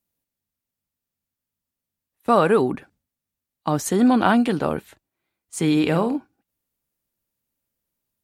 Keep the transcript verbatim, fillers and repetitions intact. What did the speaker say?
Förord av Simon Angeldorf, C E O,